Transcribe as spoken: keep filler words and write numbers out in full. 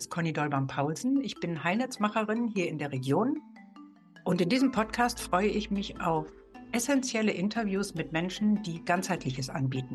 Ich bin Conny Dolban-Paulsen. Ich bin Heilnetzmacherin hier in der Region. Und in diesem Podcast freue ich mich auf essentielle Interviews mit Menschen, die Ganzheitliches anbieten.